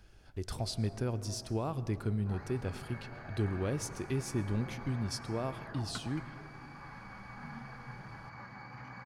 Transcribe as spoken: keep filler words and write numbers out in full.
les transmetteurs d'histoire des communautés d'Afrique de l'Ouest, et c'est donc une histoire issue